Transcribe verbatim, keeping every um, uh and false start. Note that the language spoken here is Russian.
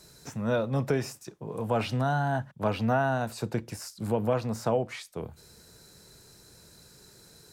Ну, то есть важна, важна все-таки важно сообщество.